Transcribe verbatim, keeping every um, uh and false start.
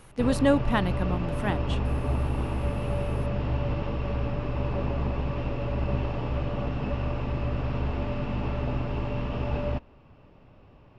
There was no panic among the French.